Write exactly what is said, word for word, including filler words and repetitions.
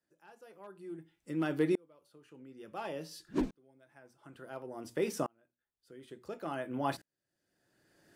As I argued in my video about social media bias, the one that has Hunter Avalon's face on it, so you should click on it and watch.